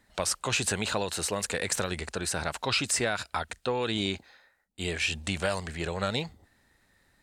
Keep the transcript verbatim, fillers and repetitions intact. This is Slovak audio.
Pas Košice Michalovce Slovenskej extralíge, ktorý sa hrá v Košiciach a ktorý je vždy veľmi vyrovnaný.